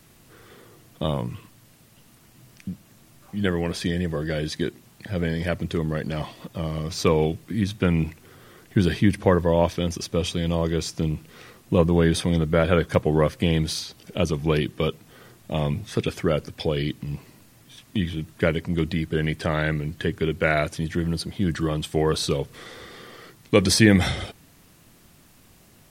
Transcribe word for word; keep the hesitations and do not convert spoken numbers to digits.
Um, you never want to see any of our guys get have anything happen to them right now. Uh, so he's been he was a huge part of our offense, especially in August, and loved the way he was swinging the bat. Had a couple rough games as of late, but um, such a threat at the plate, and he's a guy that can go deep at any time and take good at bats, and he's driven in some huge runs for us. So love to see him